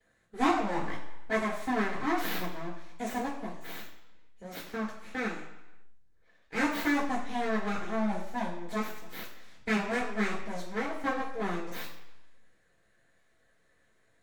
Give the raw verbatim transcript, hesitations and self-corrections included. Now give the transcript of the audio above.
That woman, whether foreign or civil, is a witness. It is called crime. Outside the pale of that holy thing, justice, by one right does one form of blood